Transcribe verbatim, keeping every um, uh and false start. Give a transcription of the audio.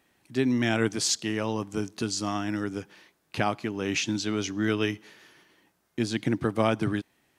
It didn't matter the scale of the design or the calculations. It was really, is it going to provide the